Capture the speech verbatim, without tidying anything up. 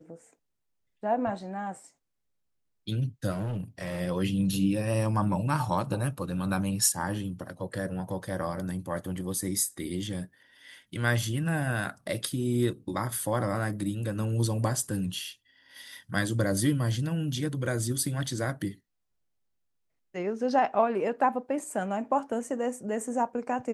Já imaginasse? Então, é, hoje em dia é uma mão na roda, né? Poder mandar mensagem para qualquer um a qualquer hora, não importa onde você esteja. Imagina, é que lá fora, lá na gringa, não usam bastante. Mas o Brasil, imagina um dia do Brasil sem WhatsApp. Deus, eu já, olha, eu estava pensando a importância desse- desses aplicativos